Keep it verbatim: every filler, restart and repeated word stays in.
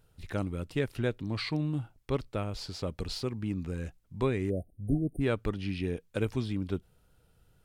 që kanë atje flet më shumë për ta se sa për Serbinë dhe B E-ja duhet ia përgjigje refuzimit të